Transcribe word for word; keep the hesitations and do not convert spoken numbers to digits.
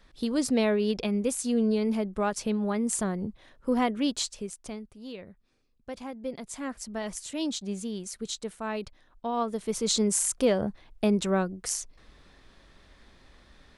He was married, and this union had brought him one son, who had reached his tenth year, but had been attacked by a strange disease which defied all the physician's skill and drugs.